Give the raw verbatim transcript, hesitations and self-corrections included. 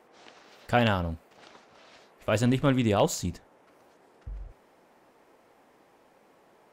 Keine Ahnung. Ich weiß ja nicht mal, wie die aussieht.